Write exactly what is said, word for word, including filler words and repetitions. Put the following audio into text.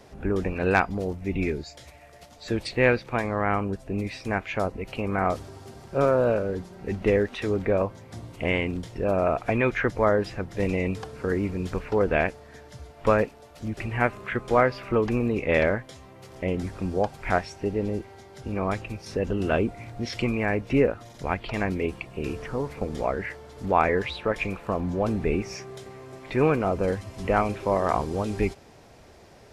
uploading a lot more videos. So today I was playing around with the new snapshot that came out uh, a day or two ago, and uh, I know tripwires have been in for even before that, but you can have tripwires floating in the air and you can walk past it, and it, you know, I can set a light. This gave me an idea. Why can't I make a telephone wire, wire stretching from one base to another down far on one big